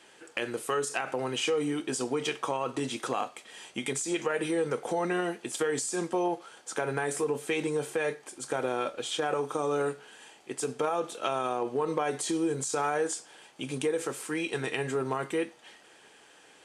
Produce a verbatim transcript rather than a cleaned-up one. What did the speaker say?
And the first app I want to show you is a widget called DigiClock. You can see it right here in the corner. It's very simple. It's got a nice little fading effect. It's got a, a shadow color. It's about uh, one by two in size. You can get it for free in the Android market.